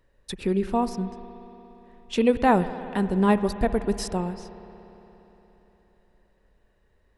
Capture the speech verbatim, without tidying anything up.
securely fastened. She looked out, and the night was peppered with stars.